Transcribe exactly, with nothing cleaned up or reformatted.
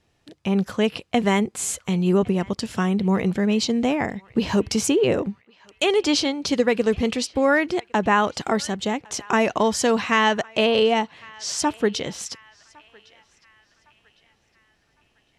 and click events, and you will be able to find more information there. We hope to see you. In addition to the regular Pinterest board about our subject, I also have a suffragist